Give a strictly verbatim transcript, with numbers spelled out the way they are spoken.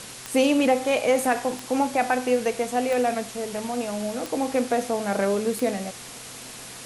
Sí, mira que esa, co- como que a partir de que salió La Noche del Demonio uno como que empezó una revolución en eso.